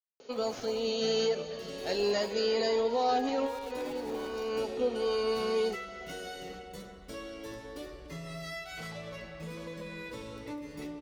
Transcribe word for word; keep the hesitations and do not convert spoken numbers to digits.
بصير الذين يظاهرون منكم من